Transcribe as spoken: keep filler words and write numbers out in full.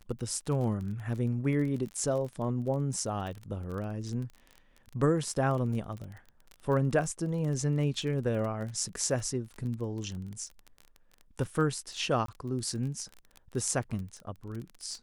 but the storm, having wearied itself on one side of the horizon, burst out on the other, for in destiny as in nature there are successive convulsions. The first shock loosens, the second uproots.